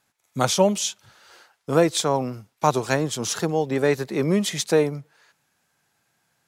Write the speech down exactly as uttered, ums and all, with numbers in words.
Maar soms weet zo'n pathogeen, zo'n schimmel, die weet het immuunsysteem